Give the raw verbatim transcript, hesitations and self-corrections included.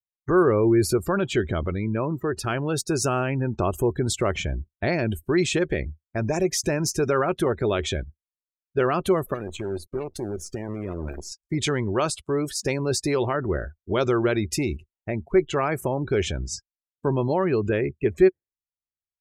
Burrow is a furniture company known for timeless design and thoughtful construction, and free shipping, and that extends to their outdoor collection. Their outdoor furniture is built to withstand the elements, featuring rust-proof stainless steel hardware, weather-ready teak, and quick-dry foam cushions. For Memorial Day, get fifty